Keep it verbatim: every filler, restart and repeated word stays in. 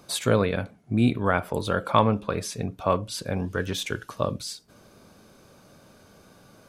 In Australia, meat raffles are commonplace in pubs and registered clubs.